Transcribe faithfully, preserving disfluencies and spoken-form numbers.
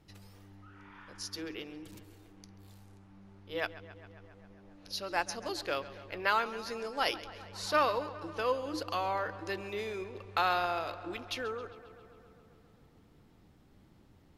Let's do it in... Yep. So that's how those go. And now I'm losing the light. So those are the new uh, winter